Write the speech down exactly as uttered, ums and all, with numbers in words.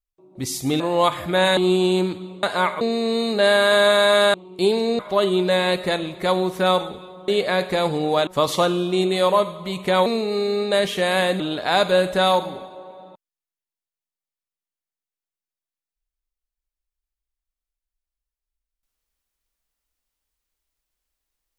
بسم الرحمن الرحيم أعنا إن أعطيناك الكوثر لأك هو فصل لربك إن شان الأبتر.